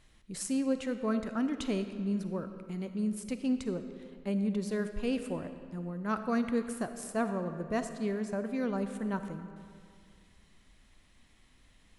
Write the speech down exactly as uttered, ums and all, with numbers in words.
You see, what you're going to undertake means work, and it means sticking to it, and you deserve pay for it, and we're not going to accept several of the best years out of your life for nothing.